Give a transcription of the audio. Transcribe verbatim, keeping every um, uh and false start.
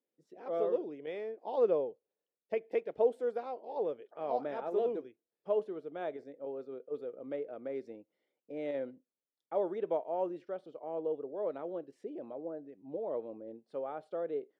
Absolutely, uh, man. All of those. Take take the posters out, all of it. Oh, all, man. Absolutely. I love the poster was a magazine. Oh, it was, a, it was a, ama- amazing. And I would read about all these wrestlers all over the world, and I wanted to see them. I wanted more of them. And so I started